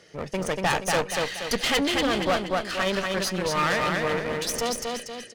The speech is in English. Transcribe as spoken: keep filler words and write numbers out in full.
or things like that. So, so depending on what, what kind of person you are and where you're interested,